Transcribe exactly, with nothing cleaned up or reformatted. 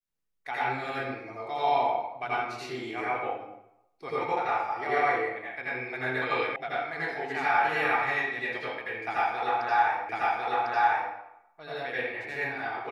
การเงินแล้วก็บัญชีครับผมส่วนพวกสาขาย่อยเนี่ยมันมันจะเปิดแบบไม่ครบวิชาที่ทำให้เรียนจบเป็นสาขาหลักได้สาขาหลักได้ก็จะเป็นอย่างเช่นอุป